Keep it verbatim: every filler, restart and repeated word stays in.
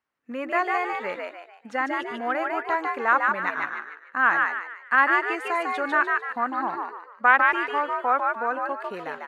ᱱᱮᱫᱟᱨᱞᱮন্ᱰ ᱨᱮ ᱡᱟᱹᱱᱤᱡ ᱢᱚᱬᱮ ᱜᱚᱴᱟᱝ ᱠᱞᱟᱵ ᱢᱮᱱᱟᱜᱼᱟ ᱟᱨ ᱟᱨᱮ ᱜᱮᱥᱟᱭ ᱡᱚᱱᱟ ᱠᱷᱚᱱ ᱦᱚᱸ ᱵᱟᱹᱲᱛᱤ ᱦᱚᱲ ᱠᱚᱨᱯᱷᱵᱚᱞ ᱠᱚ ᱠᱷᱮᱞᱟ ᱾